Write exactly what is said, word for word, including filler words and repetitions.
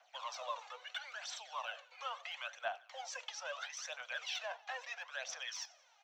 Mağazalarında bütün məhsulları nağd qiymətinə on səkkiz aylıq hissəli ödənişlə əldə edə bilərsiniz.